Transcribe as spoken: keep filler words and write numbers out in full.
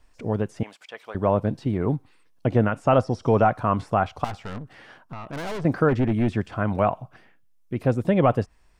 or that seems particularly relevant to you. Again, that's side hustle school dot com slash classroom. Uh, and I always encourage you to use your time well, because the thing about this